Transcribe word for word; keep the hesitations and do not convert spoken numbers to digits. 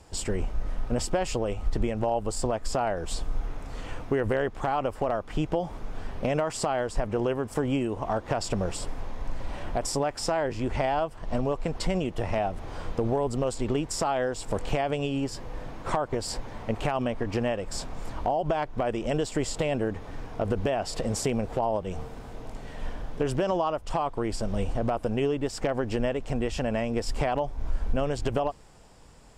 industry, and especially to be involved with Select Sires. We are very proud of what our people and our sires have delivered for you, our customers. At Select Sires, you have and will continue to have the world's most elite sires for calving ease, carcass, and cowmaker genetics, all backed by the industry standard of the best in semen quality. There's been a lot of talk recently about the newly discovered genetic condition in Angus cattle known as developmental